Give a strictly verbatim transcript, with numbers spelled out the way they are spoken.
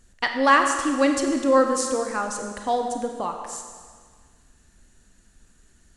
At last he went to the door of the storehouse and called to the fox.